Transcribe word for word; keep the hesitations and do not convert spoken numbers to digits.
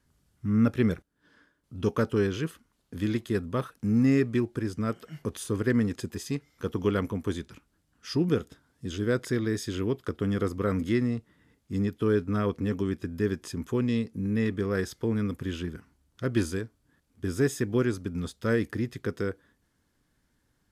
Например, докато е жив, великият Бах не е бил признат от съвременниците си като голям композитор. Шуберт изживя целия си живот като неразбран гений и нито една от неговите девет симфонии не е била изпълнена при живе. А Бизе? Бизе се бори с бедността и критиката.